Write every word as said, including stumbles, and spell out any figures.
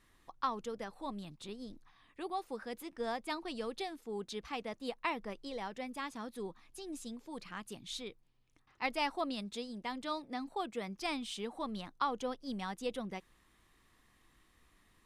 澳洲的豁免指引，如果符合资格，将会由政府指派的第二个医疗专家小组进行复查检视。而在豁免指引当中，能获准暂时豁免澳洲疫苗接种的